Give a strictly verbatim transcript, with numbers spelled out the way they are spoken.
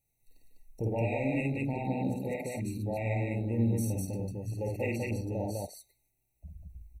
The Wyoming Department of Corrections Wyoming Learning Center is located in Lusk.